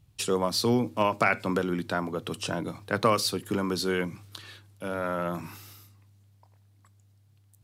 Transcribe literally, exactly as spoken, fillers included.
van szó, a párton belüli támogatottsága. Tehát az, hogy különböző uh,